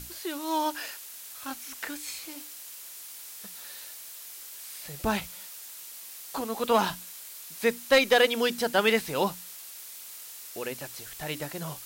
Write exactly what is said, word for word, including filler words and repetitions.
しよう。恥ずかしい。先輩、このことは絶対誰にも言っちゃダメですよ。俺たち二人だけの